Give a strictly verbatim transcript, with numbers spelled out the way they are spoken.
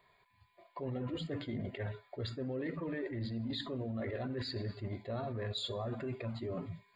Con la giusta chimica, queste molecole esibiscono una grande selettività verso altri cationi.